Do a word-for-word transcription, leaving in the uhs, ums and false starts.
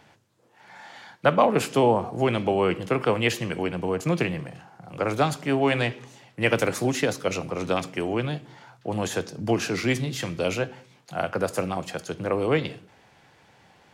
Добавлю, что войны бывают не только внешними, войны бывают внутренними. Гражданские войны, в некоторых случаях, скажем, гражданские войны уносят больше жизней, чем даже когда страна участвует в мировой войне.